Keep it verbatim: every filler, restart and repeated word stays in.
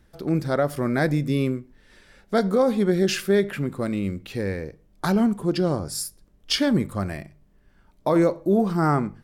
اون طرف رو ندیدیم و گاهی بهش فکر میکنیم که الان کجاست؟ چه میکنه؟ آیا او هم